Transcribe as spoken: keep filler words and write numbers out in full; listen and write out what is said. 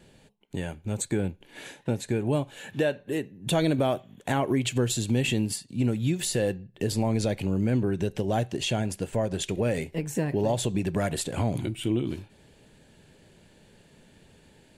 Yeah, that's good. That's good. Well, Dad, it, talking about outreach versus missions, you know, you've said, as long as I can remember, that the light that shines the farthest away exactly. will also be the brightest at home. Absolutely.